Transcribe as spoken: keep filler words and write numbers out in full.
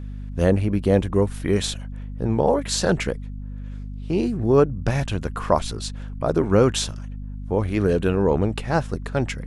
Then he began to grow fiercer and more eccentric. He would batter the crosses by the roadside, for he lived in a Roman Catholic country.